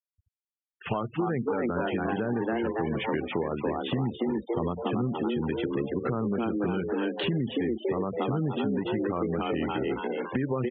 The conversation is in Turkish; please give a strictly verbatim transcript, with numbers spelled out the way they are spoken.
Farklı renklerden çizgilerle kuşatılmış bir tuvalde kimisi sanatçının içindeki duygu karmaşasını, kimisi sanatçının içindeki karmaşayı görür. Bir başka